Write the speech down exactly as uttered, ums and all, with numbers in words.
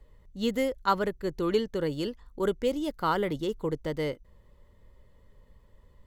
இது அவருக்கு தொழில்துறையில் ஒரு பெரிய காலடியை கொடுத்தது.